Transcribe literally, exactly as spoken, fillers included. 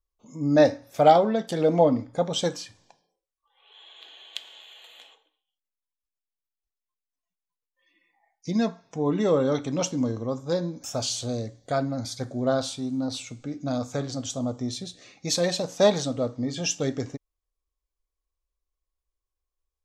με φράουλα και λεμόνι, κάπως έτσι. Είναι πολύ ωραίο και νόστιμο υγρό, δεν θα σε κάνει να σε κουράσει, να, σου πει, να θέλεις να το σταματήσεις, ίσα ίσα θέλεις να το ατμίσεις, το υπενθυμίσεις.